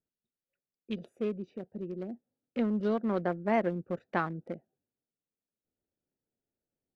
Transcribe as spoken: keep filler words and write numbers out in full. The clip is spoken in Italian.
Il sedici aprile è un giorno davvero importante.